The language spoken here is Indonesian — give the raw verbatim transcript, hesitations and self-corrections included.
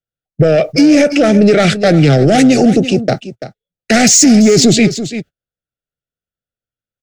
bahwa Ia telah menyerahkan nyawanya untuk kita. Kasih Yesus itu